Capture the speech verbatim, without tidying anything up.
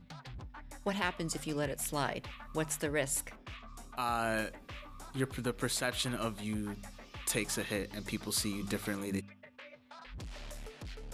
What happens if you let it slide? What's the risk? Uh, your the perception of you takes a hit and people see you differently.